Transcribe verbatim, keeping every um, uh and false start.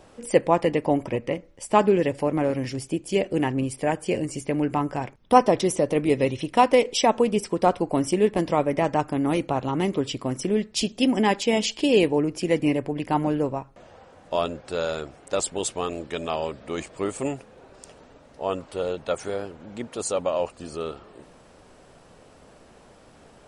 cât se poate de concrete, stadiul reformelor în justiție, în administrație, în sistemul bancar. Toate acestea trebuie verificate și apoi discutat cu Consiliul pentru a vedea dacă noi, Parlamentul și Consiliul, citim în aceeași cheie evoluțiile din Republica Moldova. Und uh, das muss man genau durchprüfen. Und uh, dafür gibt es aber auch diese